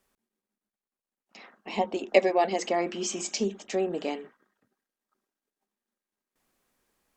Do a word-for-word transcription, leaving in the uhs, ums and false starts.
I had the everyone has Gary Busey's teeth dream again.